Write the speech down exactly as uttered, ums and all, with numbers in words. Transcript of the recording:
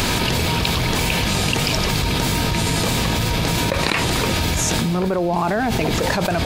A little bit of water. I think it's a cup and a